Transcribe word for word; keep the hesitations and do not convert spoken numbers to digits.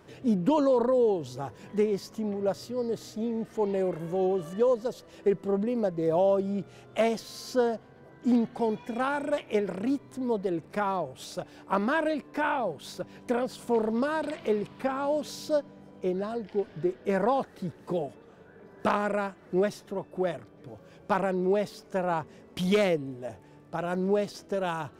y dolorosa de estimulaciones sinfonervosas, el problema de hoy es encontrar el ritmo del caos, amar el caos, transformar el caos en algo de erótico para nuestro cuerpo, para nuestra piel, para nuestra